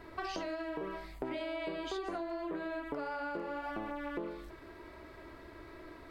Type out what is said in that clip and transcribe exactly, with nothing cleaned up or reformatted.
Fléchissons le corps.